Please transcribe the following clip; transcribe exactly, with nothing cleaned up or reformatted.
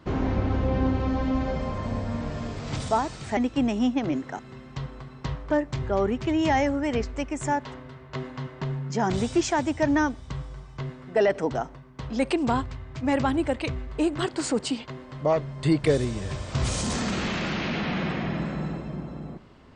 बात फनी की नहीं है मिनका, पर गौरी के लिए आए हुए रिश्ते के साथ जानवी की शादी करना गलत होगा। लेकिन माँ, मेहरबानी करके एक बार तो सोचिए। बात ठीक कह रही है।